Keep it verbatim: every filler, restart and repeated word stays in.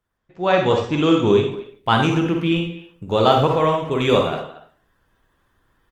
পুৱাই বস্তিলৈ গৈ পানী দুটুপি গলাধকৰণ কৰি অহা।